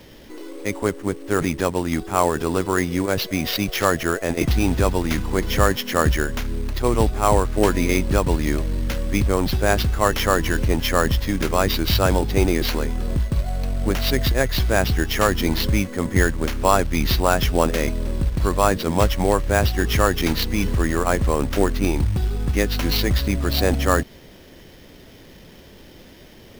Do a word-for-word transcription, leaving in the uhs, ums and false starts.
Equipped with thirty watt power delivery U S B C charger and eighteen watt quick charge charger, total power forty-eight watts, VTone's fast car charger can charge two devices simultaneously. With six x faster charging speed compared with five V one A, provides a much more faster charging speed for your iPhone fourteen, gets to sixty percent charge.